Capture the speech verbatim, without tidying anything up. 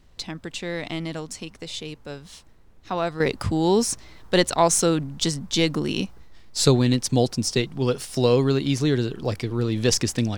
temperature, and it'll take the shape of however it cools, but it's also just jiggly. So when it's molten state, will it flow really easily, or does it like a really viscous thing like